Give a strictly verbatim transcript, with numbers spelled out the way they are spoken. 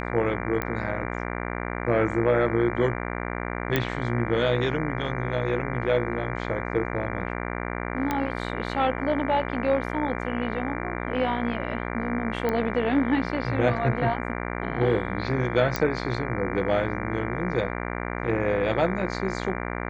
For a Broken Heart tarzı bayağı böyle dört beş yüz milyon ya yarım milyon lira yarım milyar liralık şarkıları falan var. Ya hiç şarkılarını belki görsem hatırlayacağım ama yani eh, duymamış olabilirim. Ben, Şaşırmamak lazım. evet, bir şey ben sadece şaşırmadım yabancı dinliyorum deyince. Ee, ya ben de açıkçası çok